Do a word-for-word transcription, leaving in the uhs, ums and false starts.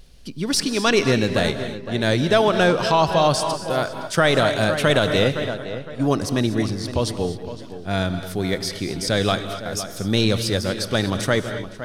You're risking your money at the end of the day. You know, you don't want no half-assed uh, trade uh, trade idea. You want as many reasons as possible um, before you execute it. And so, like, as for me, obviously, as I explained in my trade